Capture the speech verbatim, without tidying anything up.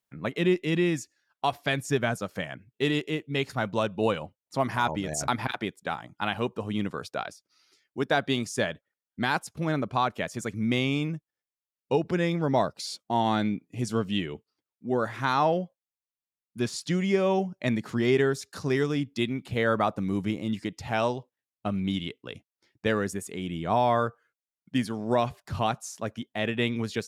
Like it, it is offensive as a fan. It, it, it makes my blood boil. So I'm happy. Oh, it's, I'm happy it's dying. And I hope the whole universe dies. With that being said, Matt's point on the podcast, his like main opening remarks on his review were how the studio and the creators clearly didn't care about the movie. And you could tell immediately. There was this A D R, these rough cuts, like the editing was just